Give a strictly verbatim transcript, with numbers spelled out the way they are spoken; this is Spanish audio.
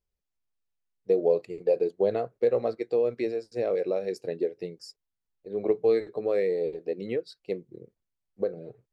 The Walking Dead es buena, pero más que todo empieces a ver la de Stranger Things. Es un grupo de, como de, de niños que, bueno,